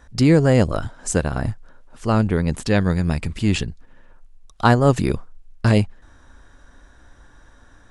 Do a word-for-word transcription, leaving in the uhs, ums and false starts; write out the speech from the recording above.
"Dear Layla," said I, floundering and stammering in my confusion, "I love you. I..."